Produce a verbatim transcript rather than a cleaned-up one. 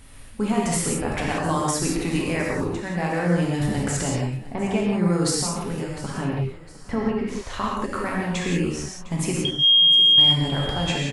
We had to sleep after that long sweep through the air, but we turned out early enough next day, and again we rose softly up the height, till we could top the crowning trees and see the land at our pleasure.